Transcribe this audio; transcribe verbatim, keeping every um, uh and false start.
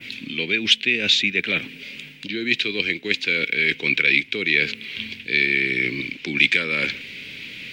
¿Lo ve usted así de claro? Yo he visto dos encuestas eh, contradictorias eh, publicadas